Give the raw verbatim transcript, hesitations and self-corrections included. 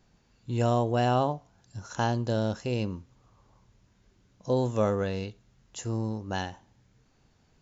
Your will handle him over to me.